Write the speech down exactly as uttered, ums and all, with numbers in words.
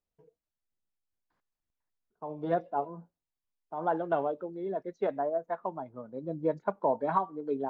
Không biết, tóm tóm lại lúc đầu anh cũng nghĩ là cái chuyện đấy sẽ không ảnh hưởng đến nhân viên thấp cổ bé họng như mình làm